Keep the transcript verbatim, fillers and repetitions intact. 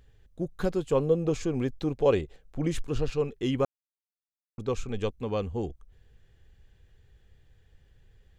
কুখ্যাত চন্দনদস্যুর মৃত্যুর পরে পুলিশ প্রশাসন এইবার পরিদর্শনে যত্নবান হোক